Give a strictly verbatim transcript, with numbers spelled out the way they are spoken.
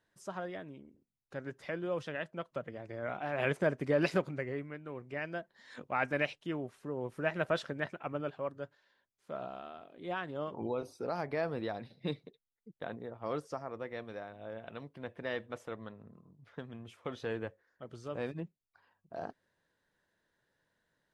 الصحراء دي يعني كانت حلوة وشجعتنا أكتر، يعني عرفنا الاتجاه اللي احنا كنا جايين منه ورجعنا وقعدنا نحكي وف- وفرحنا فشخ إن احنا عملنا الحوار ده. ف يعني اه هو الصراحة جامد يعني. يعني حوار الصحراء ده جامد يعني، انا ممكن اترعب مثلا من من مشوار زي ده. بالظبط. فاهمني؟